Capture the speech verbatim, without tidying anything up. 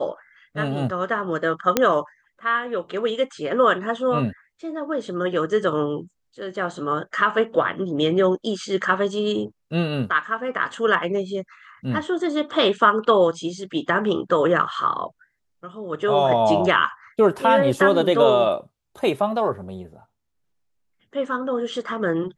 那品头大摩的朋友他有给我一个结论，他说嗯现在为什么有这种这叫什么咖啡馆里面用意式咖啡机嗯嗯打咖啡打出来那些，他嗯，说这些配方豆其实比单品豆要好，然后我就很惊哦，讶，就是他你因为单说的这品豆个配方豆是什么意思啊？配方豆就是他们